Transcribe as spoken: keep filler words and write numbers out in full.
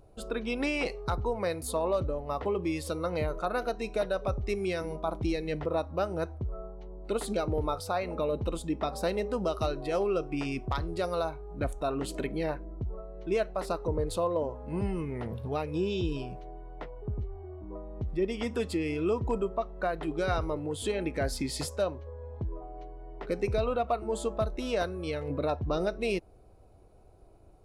Terus gini aku main solo dong, aku lebih seneng ya, karena ketika dapat tim yang partiannya berat banget, terus nggak mau maksain, kalau terus dipaksain itu bakal jauh lebih panjang lah daftar lustriknya. Lihat pas aku main solo, hmm wangi. Jadi gitu cuy, lu kudu peka juga sama musuh yang dikasih sistem. Ketika lu dapat musuh partian yang berat banget nih,